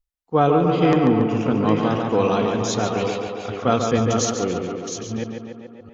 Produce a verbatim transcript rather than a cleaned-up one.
Gwelwn hen ŵd rhyngodd ar golau yn sefyll ac fel ffyn disgwyl, sydd neb